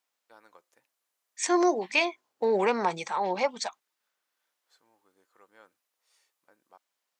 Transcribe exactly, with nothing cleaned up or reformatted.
하는 거 어때? 스무고개? 오, 오랜만이다. 어, 해보자. 스무고개 그러면 만, 마,